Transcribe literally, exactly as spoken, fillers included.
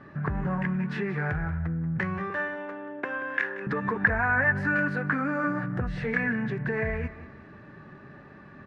この道がどこかへ続くと信じていた